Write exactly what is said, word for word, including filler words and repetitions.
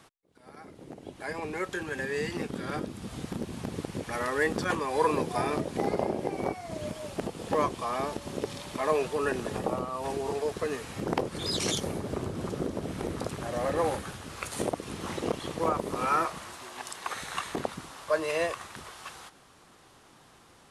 Tayo notin malawi ka. Para rentra maorno ka. Ka. Karong kunan malaka wang urong ko kanya. Araro. Ka. Kanya.